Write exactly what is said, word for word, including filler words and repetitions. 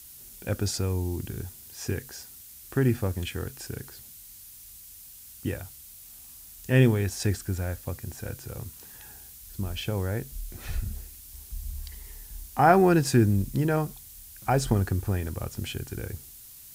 episode six. Pretty fucking sure it's six. Yeah. Anyway, it's six because I fucking said so. It's my show, right? I wanted to, you know, I just want to complain about some shit today.